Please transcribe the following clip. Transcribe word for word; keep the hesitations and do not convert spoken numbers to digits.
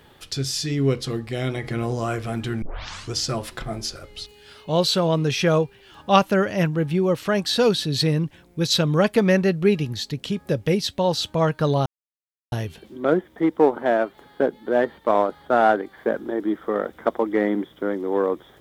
to see what's organic and alive under the self-concepts. Also on the show, author and reviewer Frank Sos is in with some recommended readings to keep the baseball spark alive. Most people have set baseball aside except maybe for a couple games during the World